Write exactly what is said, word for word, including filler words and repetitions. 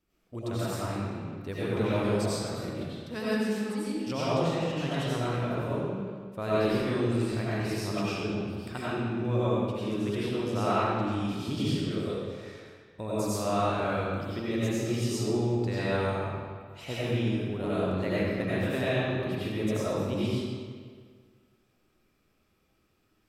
Unter Feinden, der wunderbare Oscar-Film. Hören Sie Musik? Genre-technisch kann ich sagen, warum? Weil die Filmmusik eigentlich ist immer schön. Ich kann nur die Richtung sagen, die ich nicht höre. Und zwar, ich bin jetzt nicht so der Heavy- oder Black-Metal-Fan. Ich bin jetzt auch nicht